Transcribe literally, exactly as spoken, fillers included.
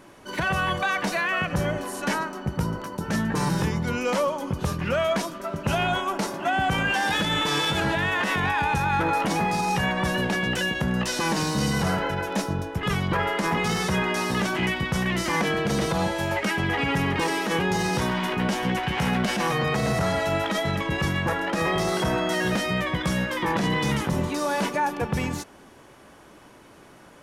Come on back down to earth, son. Take it low, low, low, low, low down. You ain't got to be